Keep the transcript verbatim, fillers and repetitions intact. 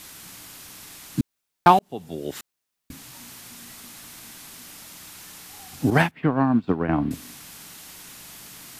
palpable. Wrap your arms around me.